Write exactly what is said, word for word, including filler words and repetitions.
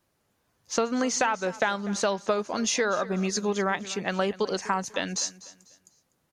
Suddenly Sabbath found themselves both unsure of a musical direction and labelled as has-beens.